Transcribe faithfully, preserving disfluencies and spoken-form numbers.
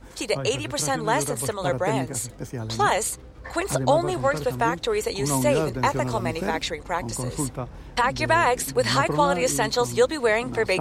fifty to eighty percent less than similar brands. Plus, Quince only works with factories that use safe and ethical manufacturing practices. Pack your bags with high-quality essentials you'll be wearing for vacation.